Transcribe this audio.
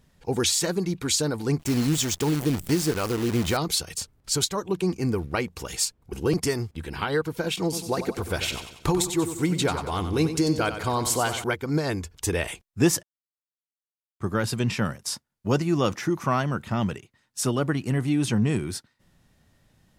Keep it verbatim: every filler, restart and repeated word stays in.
Over seventy percent of LinkedIn users don't even visit other leading job sites. So start looking in the right place. With LinkedIn, you can hire professionals like a professional. Post your free job on linkedin dot com slash recommend today. This Progressive Insurance. Whether you love true crime or comedy, celebrity interviews or news,